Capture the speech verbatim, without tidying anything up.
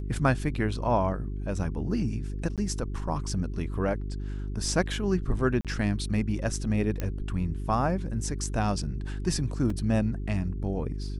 If my figures are, as I believe, at least approximately correct, the sexually perverted tramps may be estimated at between five and six thousand. This includes men and boys.